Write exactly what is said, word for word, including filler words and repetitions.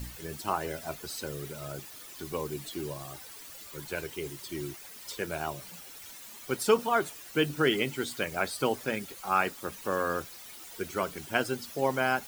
an entire episode uh, devoted to uh, or dedicated to Tim Allen. But so far it's been pretty interesting. I still think I prefer the Drunken Peasants format.